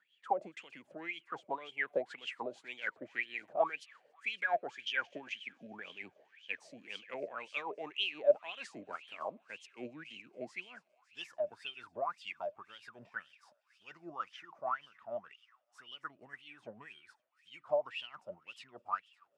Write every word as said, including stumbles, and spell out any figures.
twenty twenty-three. Chris Malone here. Thanks so much for listening. I appreciate any comments, feedback, or suggestions. You can email me at C M O R O N E at Odyssey dot com. That's O U D A C Y. This episode is brought to you by Progressive Insurance. Whether you like true crime or comedy, celebrity interviews or news, you call the shots on what's in your pocket.